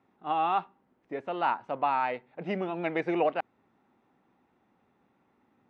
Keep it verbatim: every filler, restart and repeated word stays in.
อ๋อเสียสละสบายที่มึงเอาเงินไปซื้อรถอะ